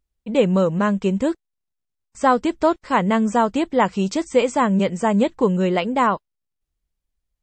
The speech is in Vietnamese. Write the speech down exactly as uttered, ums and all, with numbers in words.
để mở mang kiến thức. Giao tiếp tốt, khả năng giao tiếp là khí chất dễ dàng nhận ra nhất của người lãnh đạo.